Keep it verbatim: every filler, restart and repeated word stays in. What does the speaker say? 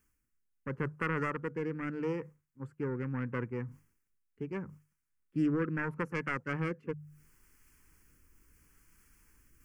पचहत्तर हजार रुपये तेरे मान ले उसके हो गए मॉनिटर के, ठीक है। कीबोर्ड माउस का सेट आता है